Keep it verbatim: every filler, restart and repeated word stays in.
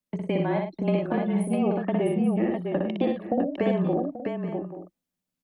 C'est vrai, l'introduisez auprès de lui juste Pietro Bembo.